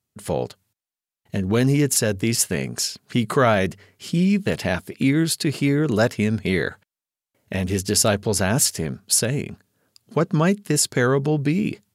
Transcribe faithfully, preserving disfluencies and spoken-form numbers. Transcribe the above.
fold. And when he had said these things, he cried, He that hath ears to hear, let him hear. And his disciples asked him, saying, What might this parable be?